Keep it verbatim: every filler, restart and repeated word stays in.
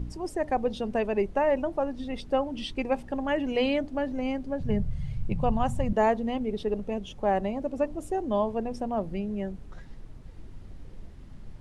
Se você acaba de jantar e vai deitar, ele não faz a digestão, diz que ele vai ficando mais lento, mais lento, mais lento. E com a nossa idade, né, amiga, chegando perto dos quarenta, apesar que você é nova, né, você é novinha.